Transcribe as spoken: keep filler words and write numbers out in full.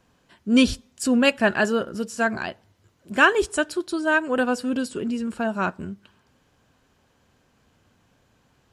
nicht zu meckern, also sozusagen gar nichts dazu zu sagen, oder was würdest du in diesem Fall raten?